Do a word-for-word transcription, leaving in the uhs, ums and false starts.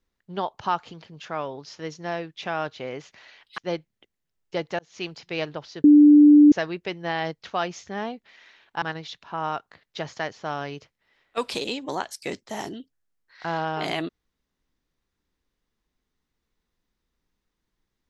not parking controlled, so there's no charges. There, there does seem to be a lot of. So we've been there twice now. I managed to park just outside. Okay, well that's good then. Um, um